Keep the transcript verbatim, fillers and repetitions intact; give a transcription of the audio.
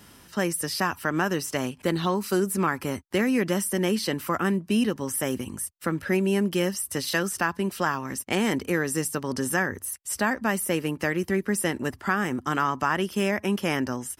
place to shop for Mother's Day than Whole Foods Market. They're your destination for unbeatable savings, from premium gifts to show-stopping flowers and irresistible desserts. Start by saving thirty-three percent with Prime on all body care and candles.